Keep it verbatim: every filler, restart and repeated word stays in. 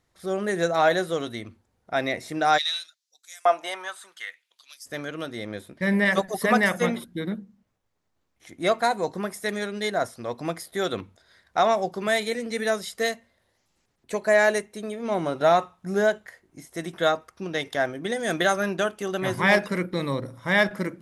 Zorunda değil. Biraz aile zoru diyeyim. Hani şimdi aile okuyamam diyemiyorsun ki. Okumak istemiyorum da diyemiyorsun. Sen ne Çok sen okumak ne yapmak istemiyorum. istiyordun? Yok abi, okumak istemiyorum değil aslında. Okumak istiyordum. Ama okumaya gelince biraz işte çok hayal ettiğin gibi mi olmadı? Rahatlık, istedik rahatlık mı denk gelmiyor? Bilemiyorum. Biraz hani dört yılda Ya mezun hayal olduk. kırıklığına uğra hayal kırıklığına